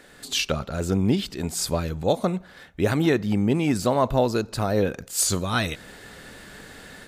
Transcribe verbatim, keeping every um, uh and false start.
Start, also nicht in zwei Wochen. Wir haben hier die Mini-Sommerpause Teil zwei.